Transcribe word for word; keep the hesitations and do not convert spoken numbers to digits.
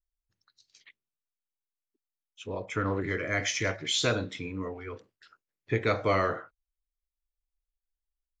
So I'll turn over here to Acts chapter seventeen, where we'll pick up our